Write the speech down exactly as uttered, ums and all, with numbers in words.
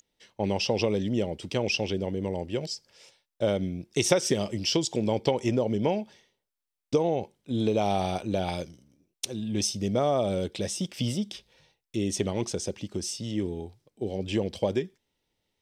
En en changeant la lumière, en tout cas, on change énormément l'ambiance. Euh, et ça, c'est un, une chose qu'on entend énormément dans la, la, le cinéma euh, classique, physique. Et c'est marrant que ça s'applique aussi au, au rendu en trois D.